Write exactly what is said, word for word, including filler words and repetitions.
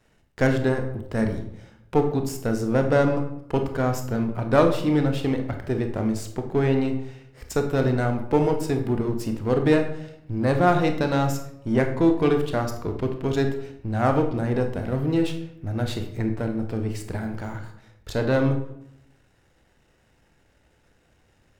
Každé úterý. Pokud jste s webem, podcastem a dalšími našimi aktivitami spokojeni, chcete-li nám pomoci v budoucí tvorbě, neváhejte nás jakoukoliv částkou podpořit, návod najdete rovněž na našich internetových stránkách. Předem